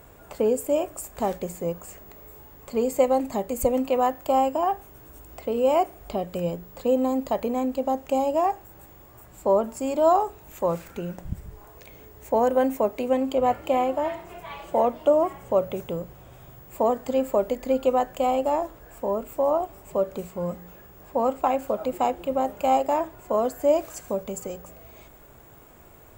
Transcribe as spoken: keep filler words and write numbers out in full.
Three six thirty six, three seven thirty seven के बाद क्या आएगा, three eight thirty eight, three nine thirty nine के बाद क्या आएगा, four zero forty, four one forty one के बाद क्या आएगा, four to forty two, four three forty three के बाद क्या आएगा, four four forty four, four five forty five के बाद क्या आएगा, फोर सिक्स फोर्टी सिक्स।